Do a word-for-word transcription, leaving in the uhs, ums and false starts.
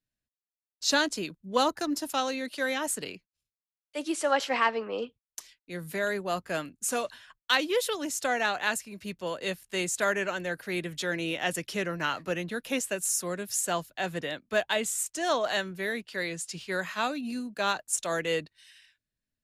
Shanti, welcome to Follow Your Curiosity. Thank you so much for having me. You're very welcome. So I usually start out asking people if they started on their creative journey as a kid or not, but in your case, that's sort of self-evident. But I still am very curious to hear how you got started